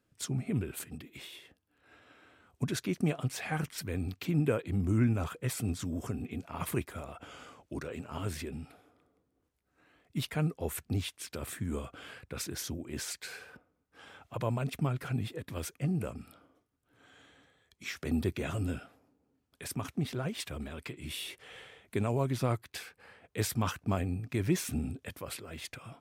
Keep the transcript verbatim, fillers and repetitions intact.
zum Himmel, finde ich. Und es geht mir ans Herz, wenn Kinder im Müll nach Essen suchen in Afrika oder in Asien. Ich kann oft nichts dafür, dass es so ist. Aber manchmal kann ich etwas ändern. Ich spende gerne. Es macht mich leichter, merke ich. Genauer gesagt, es macht mein Gewissen etwas leichter.